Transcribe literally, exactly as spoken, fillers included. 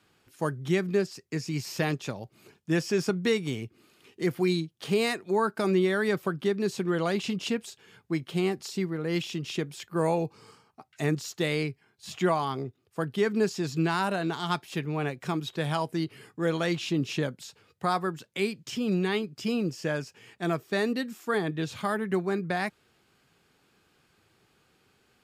Forgiveness is essential. This is a biggie. If we can't work on the area of forgiveness in relationships, we can't see relationships grow and stay strong. Forgiveness is not an option when it comes to healthy relationships. Proverbs eighteen nineteen says, an offended friend is harder to win back